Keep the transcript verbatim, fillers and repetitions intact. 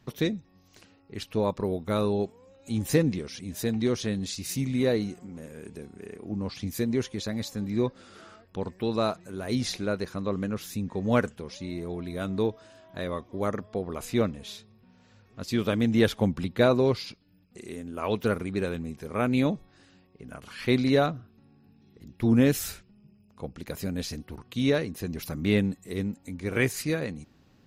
Esto ha provocado incendios, incendios en Sicilia y eh, unos incendios que se han extendido por toda la isla, dejando al menos cinco muertos y obligando a evacuar poblaciones. Han sido también días complicados en la otra ribera del Mediterráneo, en Argelia, en Túnez, complicaciones en Turquía, incendios también en Grecia, en